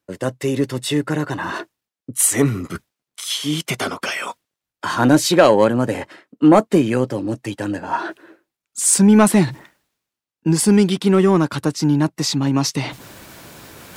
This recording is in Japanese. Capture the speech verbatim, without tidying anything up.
歌っている途中からかな。全部聞いてたのかよ。話が終わるまで待っていようと思っていたんだが。すみません。盗み聞きのような形になってしまいまして。